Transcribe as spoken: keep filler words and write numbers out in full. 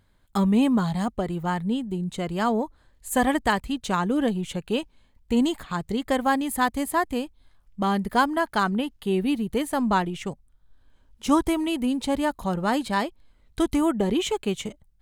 અમે મારા પરિવારની દિનચર્યાઓ સરળતાથી ચાલુ રહી શકે તેની ખાતરી કરવાની સાથે સાથે બાંધકામના કામને કેવી રીતે સંભાળીશું? જો તેમની દિનચર્યા ખોરવાઈ જાય તો તેઓ ડરી શકે છે.